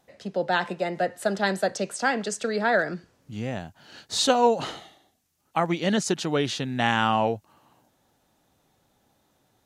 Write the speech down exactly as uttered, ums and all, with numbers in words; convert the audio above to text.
people back again, but sometimes that takes time just to rehire him. Yeah. So are we in a situation now